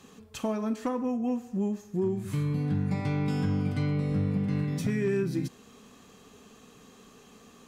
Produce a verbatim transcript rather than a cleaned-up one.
Toil and trouble, woof, woof, woof. Tears